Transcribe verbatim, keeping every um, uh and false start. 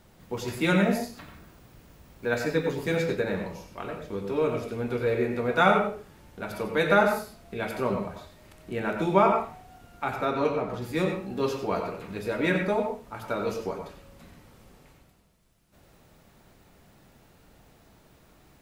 posiciones, de las siete posiciones que tenemos, ¿vale? Sobre todo en los instrumentos de viento metal, las trompetas y las trompas. Y en la tuba hasta la posición dos cuatro, desde abierto hasta dos cuatro.